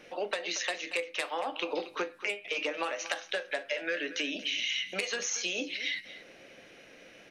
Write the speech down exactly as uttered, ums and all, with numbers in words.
Le groupe industriel du C A C quarante, le groupe Coté, également la start-up, la P M E, le T I, mais aussi